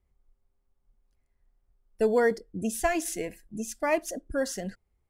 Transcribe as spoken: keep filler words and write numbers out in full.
The word decisive describes a person